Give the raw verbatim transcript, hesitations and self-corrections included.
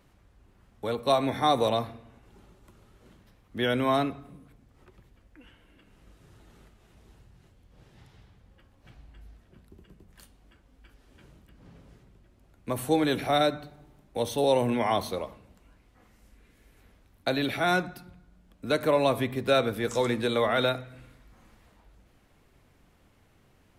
وإلقاء محاضرة بعنوان مفهوم الإلحاد وصوره المعاصرة. الإلحاد ذكر الله في كتابه في قوله جل وعلا: